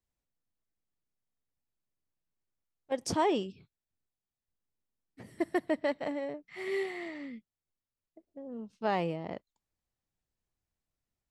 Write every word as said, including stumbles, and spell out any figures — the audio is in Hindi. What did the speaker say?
परछाई। वाह यार।